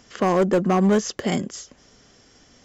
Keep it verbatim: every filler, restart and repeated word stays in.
for the bomber's plans.